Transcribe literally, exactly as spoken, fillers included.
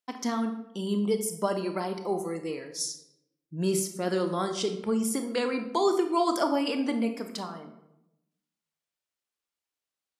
Blacktown aimed its buddy right over theirs. Miss Featherlaunch and Poison Berry both rolled away in the nick of time.